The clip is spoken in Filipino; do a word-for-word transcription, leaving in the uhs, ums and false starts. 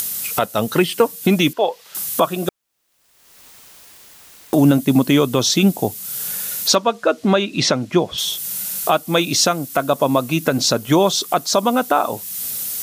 at ang Kristo? Hindi po. Pakinggan unang Timoteo two five. Sapagkat may isang Diyos at may isang tagapamagitan sa Diyos at sa mga tao,